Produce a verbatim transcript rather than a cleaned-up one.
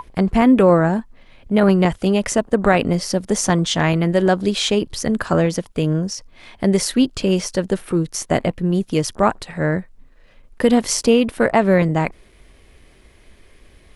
And Pandora, knowing nothing except the brightness of the sunshine and the lovely shapes and colors of things, and the sweet taste of the fruits that Epimetheus brought to her, could have stayed forever in that